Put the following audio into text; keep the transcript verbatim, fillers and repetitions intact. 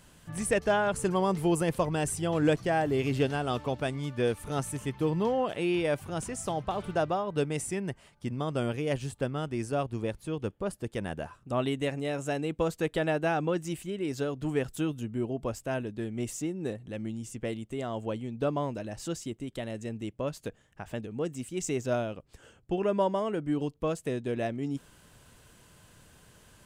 dix-sept heures, c'est le moment de vos informations locales et régionales en compagnie de Francis Letourneau. Et euh, Francis, on parle tout d'abord de Messine qui demande un réajustement des heures d'ouverture de Poste Canada. Dans les dernières années, Poste Canada a modifié les heures d'ouverture du bureau postal de Messine. La municipalité a envoyé une demande à la Société canadienne des postes afin de modifier ces heures. Pour le moment, le bureau de poste de la municipalité